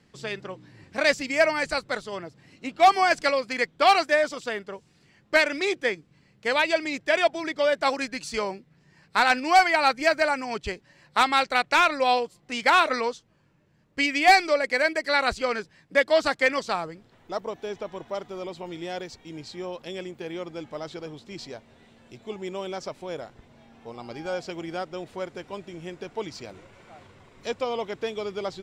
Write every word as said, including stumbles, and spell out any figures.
centros recibieron a esas personas y cómo es que los directores de esos centros permiten que vaya el Ministerio Público de esta jurisdicción a las nueve y a las diez de la noche a maltratarlos, a hostigarlos, pidiéndole que den declaraciones de cosas que no saben. La protesta por parte de los familiares inició en el interior del Palacio de Justicia y culminó en las afueras con la medida de seguridad de un fuerte contingente policial. Es todo lo que tengo desde la ciudad.